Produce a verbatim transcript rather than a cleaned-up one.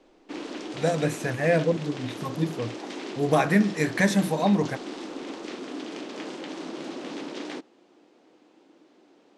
لا بس الحقيقة برضو مش لطيفة. وبعدين كشفوا أمره كان.